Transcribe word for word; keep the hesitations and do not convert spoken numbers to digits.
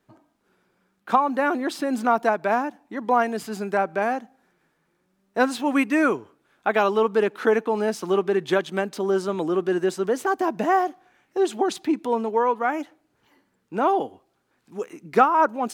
Calm down. Your sin's not that bad. Your blindness isn't that bad. And that's what we do. I got a little bit of criticalness, a little bit of judgmentalism, a little bit of this, a little bit. It's not that bad. There's worse people in the world, right? No. God wants